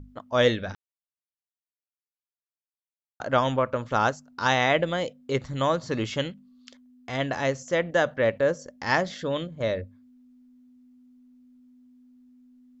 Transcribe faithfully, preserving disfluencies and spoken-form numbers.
oil bag. Round bottom flask. I add my ethanol solution and I set the apparatus as shown here.